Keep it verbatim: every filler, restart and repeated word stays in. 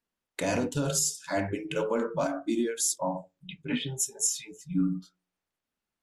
Carothers had been troubled by periods of depression since his youth.